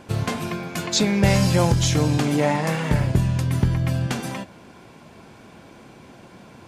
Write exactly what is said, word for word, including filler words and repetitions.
竟没有出演。